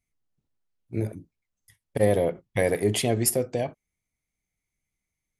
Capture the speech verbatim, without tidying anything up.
N- Pera, pera, eu tinha visto até a